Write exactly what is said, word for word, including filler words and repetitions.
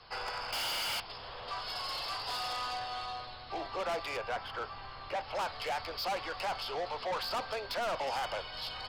Ooh, good idea, Dexter. Get Flapjack inside your capsule before something terrible happens.